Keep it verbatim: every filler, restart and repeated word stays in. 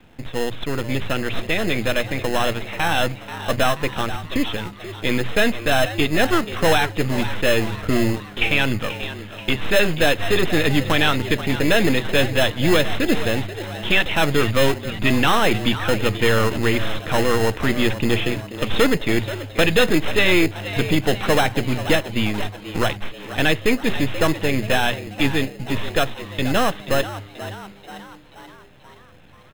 sort of misunderstanding that I think a lot of us have about the Constitution, in the sense that it never proactively says who can vote. It says that citizens, as you point out in the fifteenth Amendment, it says that U S citizens can't have their vote denied because of their race, color, or previous condition of servitude, but it doesn't say the people proactively get these rights. And I think this is something that isn't discussed enough, but